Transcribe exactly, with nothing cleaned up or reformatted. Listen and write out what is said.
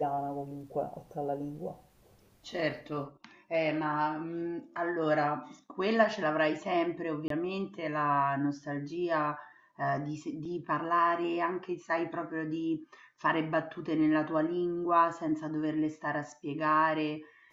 italiana comunque, oltre alla lingua. Certo, eh, ma mh, allora quella ce l'avrai sempre, ovviamente, la nostalgia eh, di, se- di parlare anche, sai, proprio di fare battute nella tua lingua senza doverle stare a spiegare.